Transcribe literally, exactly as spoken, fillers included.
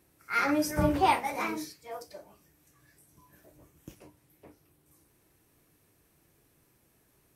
I'm just doing it, but I'm still doing it.